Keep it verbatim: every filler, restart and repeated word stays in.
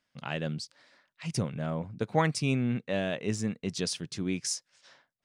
items. I don't know. The quarantine uh, isn't it just for two weeks?